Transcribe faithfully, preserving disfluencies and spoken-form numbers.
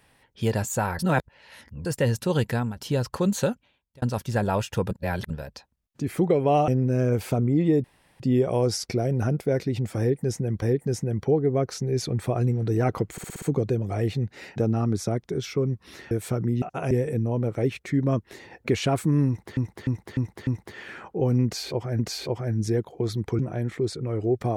hier das sagt. Das ist der Historiker Matthias Kunze, der uns auf dieser Lauschtour begleiten wird. Die Fugger war eine Familie, die aus kleinen handwerklichen Verhältnissen, Verhältnissen emporgewachsen ist und vor allen Dingen unter Jakob Fugger dem Reichen, der Name sagt es schon, Familie eine enorme Reichtümer geschaffen und auch, ein, auch einen sehr großen Einfluss in Europa